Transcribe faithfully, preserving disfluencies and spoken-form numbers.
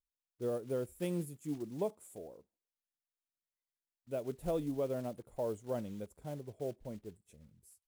There are, there are things that you would look for that would tell you whether or not the car is running. That's kind of the whole point of the chains.